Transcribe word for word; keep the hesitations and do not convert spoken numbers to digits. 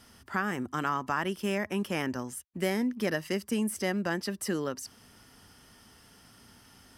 Prime on all body care and candles. Then get a fifteen-stem bunch of tulips